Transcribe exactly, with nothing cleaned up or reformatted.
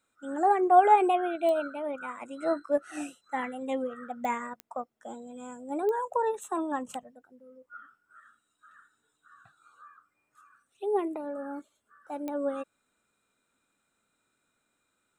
നിങ്ങൾ കണ്ടോളൂ എൻ്റെ വീട്. എൻ്റെ വീട് അധികമൊക്കെ ഇതാണ് എൻ്റെ വീടിൻ്റെ ബാക്കൊക്കെ. അങ്ങനെ അങ്ങനെ ഞാൻ കുറേ സ്ഥലം കാണിച്ചിട്ടുണ്ട്. കണ്ടോളൂ കണ്ടോളൂ തന്നെ വീട്.